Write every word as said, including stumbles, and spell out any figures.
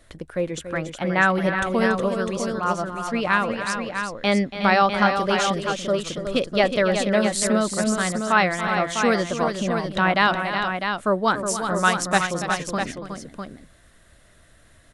to the crater's brink, and now we had toiled over recent lava for three hours, and by all calculations were close to the pit, yet there was no smoke or sign of fire, and I felt sure that the volcano had died out, for once, for my special disappointment.